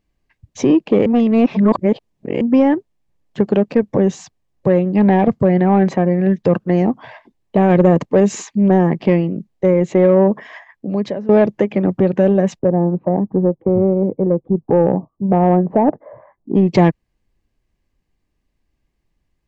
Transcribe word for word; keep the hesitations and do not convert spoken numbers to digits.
Sí, que me imagino que eh, bien. Yo creo que pues pueden ganar, pueden avanzar en el torneo. La verdad, pues nada, Kevin, te deseo mucha suerte, que no pierdas la esperanza. Yo sé que el equipo va a avanzar y ya